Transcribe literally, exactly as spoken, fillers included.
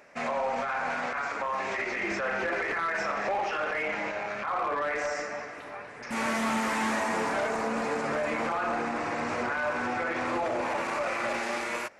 of uh, Aston Martin G T. So Jeffrey Harris, unfortunately, out of the race. Ready, done, and going forward.